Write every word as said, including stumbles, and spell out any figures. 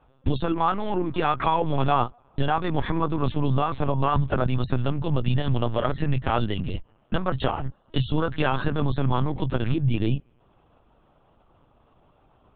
मुसलमानों और उनके आका और मौला जनाब मोहम्मद रसूलुल्लाह सल्लल्लाहु अलैहि वसल्लम को मदीना मुनव्वरा से निकाल देंगे। नंबर चार, इस सूरत के आखिर में मुसलमानों को तरगीब दी गई